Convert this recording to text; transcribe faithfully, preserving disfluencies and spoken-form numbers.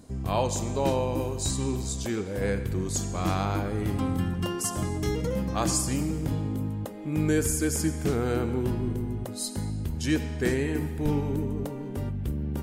Aos nossos diletos pais, assim necessitamos de tempo